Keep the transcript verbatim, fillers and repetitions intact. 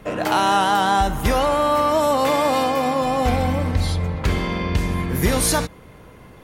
Adiós, Dios.